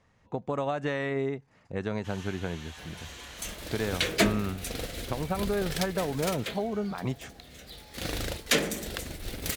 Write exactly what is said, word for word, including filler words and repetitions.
꽃 보러 가재. 애정의 잔소리 전해주셨습니다. 그래요. 음, 경상도에서 살다 오면 서울은 많이 춥.